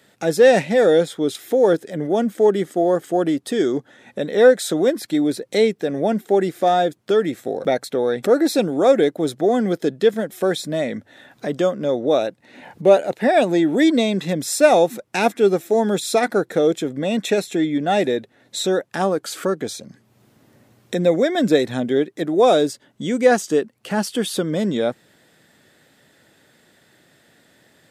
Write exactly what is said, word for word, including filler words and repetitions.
Isaiah Harris was fourth in one forty-four forty-two, and Eric Sawinski was eighth in one forty-five thirty-four. Backstory: Ferguson Rodick was born with a different first name, I don't know what, but apparently renamed himself after the former soccer coach of Manchester United, Sir Alex Ferguson. In the women's eight hundred, it was, you guessed it, Caster Semenya.